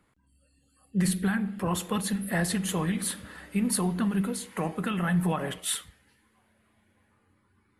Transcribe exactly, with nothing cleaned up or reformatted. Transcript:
This plant prospers in acid soils in South America's tropical rainforests.